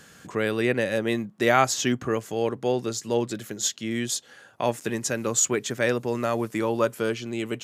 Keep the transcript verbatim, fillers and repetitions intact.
really, innit? I mean, they are super affordable. There's loads of different S K Us of the Nintendo Switch available now with the OLED version, the original